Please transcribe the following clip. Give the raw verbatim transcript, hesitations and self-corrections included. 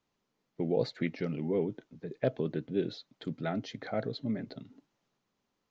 The Wall Street Journal wrote that Apple did this to blunt Chicago's momentum.